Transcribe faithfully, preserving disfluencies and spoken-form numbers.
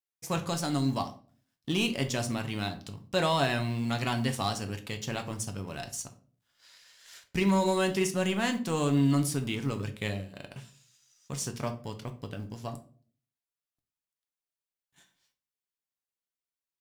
qualcosa non va. Lì è già smarrimento, però è una grande fase perché c'è la consapevolezza. Primo momento di smarrimento non so dirlo perché forse troppo troppo tempo fa.